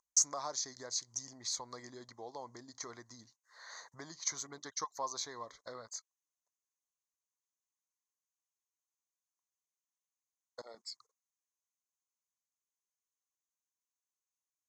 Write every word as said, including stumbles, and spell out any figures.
aslında her şey gerçek değilmiş sonuna geliyor gibi oldu ama belli ki öyle değil. Belli ki çözümlenecek çok fazla şey var. Evet. Evet.